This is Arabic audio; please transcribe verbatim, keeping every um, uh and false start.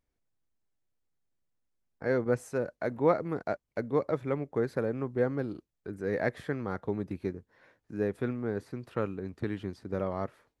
ايوه بس اجواء م... اجواء افلامه كويسه لانه بيعمل زي اكشن مع كوميدي كده، زي فيلم سنترال انتليجنس ده لو عارفه.